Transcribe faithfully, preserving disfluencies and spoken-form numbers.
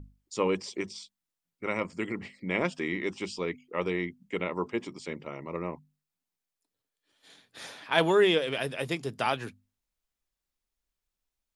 So it's it's gonna have they're gonna be nasty. It's just like, are they gonna ever pitch at the same time? I don't know. I worry. I, I think the Dodgers